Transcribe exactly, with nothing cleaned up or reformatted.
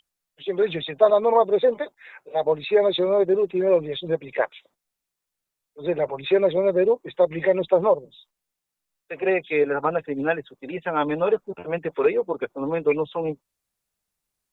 Siempre he dicho, si está la norma presente, la Policía Nacional de Perú tiene la obligación de aplicarla. Entonces, la Policía Nacional de Perú está aplicando estas normas. ¿Usted cree que las bandas criminales utilizan a menores justamente por ello? Porque hasta el momento no son